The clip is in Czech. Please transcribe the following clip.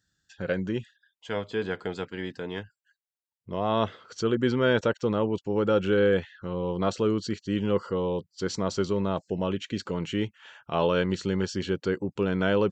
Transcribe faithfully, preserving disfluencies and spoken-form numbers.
Randy. Čaute, ďakujem za privítanie. No a chceli by sme takto na úvod povedať, že v nasledujúcich týždňoch cestná sezóna pomaličky skončí, ale myslíme si, že to je úplne najlep-